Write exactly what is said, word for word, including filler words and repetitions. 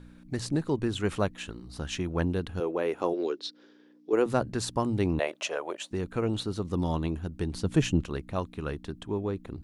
Miss Nickleby's reflections, as she wended her way homewards, were of that desponding nature which the occurrences of the morning had been sufficiently calculated to awaken.